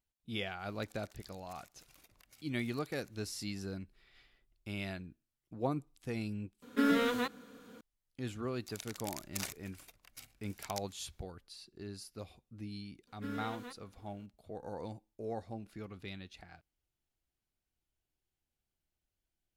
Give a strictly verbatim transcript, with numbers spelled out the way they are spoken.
Yeah, I like that pick a lot. You know, you look at this season, and one thing is really difficult in in, in college sports is the the amount of home court or or home field advantage had.